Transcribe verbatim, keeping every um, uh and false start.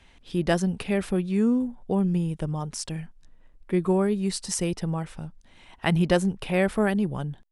"He doesn't care for you or me, the monster," Grigori used to say to Marfa, "and he doesn't care for anyone.